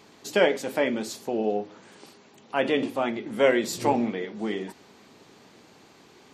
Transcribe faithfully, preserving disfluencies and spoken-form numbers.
Stoics are famous for identifying it very strongly with